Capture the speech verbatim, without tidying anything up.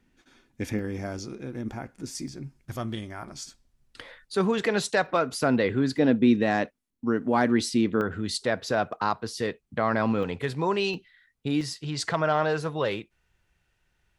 if Harry has an impact this season, if I'm being honest. So who's going to step up Sunday? Who's going to be that re- wide receiver who steps up opposite Darnell Mooney? Because Mooney, he's he's coming on as of late.